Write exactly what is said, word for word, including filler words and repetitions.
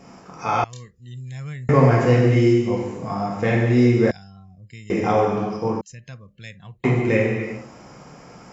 Uh, you never inform my family of uh, family where uh, okay, yeah, I would, I would set up a plan, outing plan.